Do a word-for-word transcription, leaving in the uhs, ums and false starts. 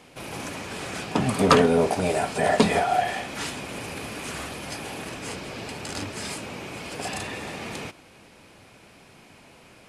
Give her a little clean up there too.